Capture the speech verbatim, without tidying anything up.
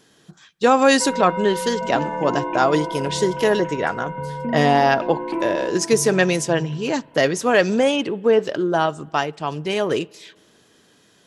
Jag var ju såklart nyfiken på detta och gick in och kikade lite grann. Eh, och eh, ska vi se om jag minns vad den heter. Visst var det Made with Love by Tom Daley.